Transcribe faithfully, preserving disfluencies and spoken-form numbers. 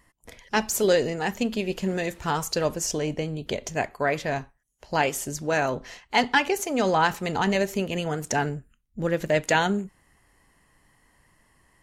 Absolutely. And I think if you can move past it, obviously, then you get to that greater place as well. And I guess in your life, I mean, I never think anyone's done whatever they've done